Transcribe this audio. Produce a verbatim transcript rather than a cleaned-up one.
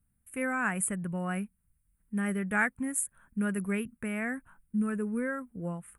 "Fear I," said the boy. "Neither darkness, nor the great bear, nor the werewolf